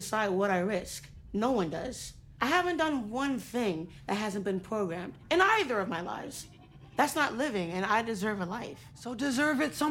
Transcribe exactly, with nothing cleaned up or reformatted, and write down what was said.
decide what I risk. No one does. I haven't done one thing that hasn't been programmed in either of my lives. That's not living, and I deserve a life. So deserve it some